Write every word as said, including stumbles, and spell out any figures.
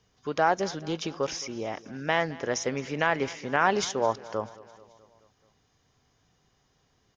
Disputate su dieci corsie, mentre semifinali e finali su otto.